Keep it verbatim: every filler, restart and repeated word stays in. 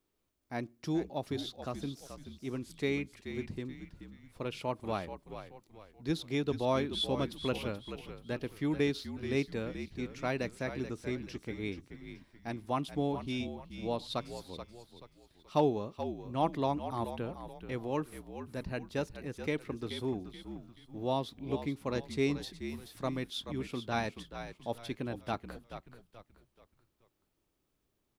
and two of his cousins even stayed with him for a short while. This gave the boy so much pleasure that a few days later he tried exactly the same trick again, and once more he was successful. However, not long after, a wolf that had just escaped from the zoo was looking for a change from its usual diet of chicken and duck.